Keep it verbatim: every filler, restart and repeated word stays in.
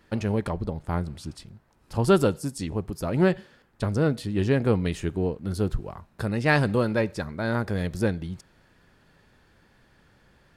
完全会搞不懂发生什么事情，投射者自己会不知道，因为讲真的，其实有些人根本没学过人设图啊，可能现在很多人在讲，但是他可能也不是很理解。